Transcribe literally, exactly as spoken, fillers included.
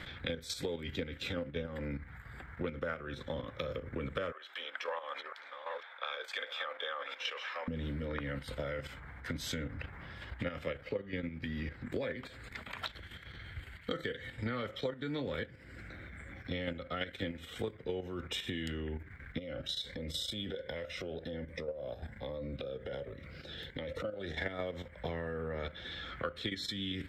and it's slowly going to count down when the battery's on, uh, when the battery's being drawn. Uh, it's going to count down and show how many milliamps I've consumed. Now, if I plug in the light, okay, now I've plugged in the light, and I can flip over to amps and see the actual amp draw on the battery. Now I currently have our uh, our K C